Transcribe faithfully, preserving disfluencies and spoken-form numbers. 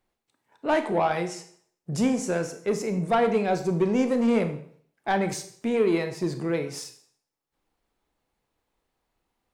Likewise, Jesus is inviting us to believe in Him and experience His grace.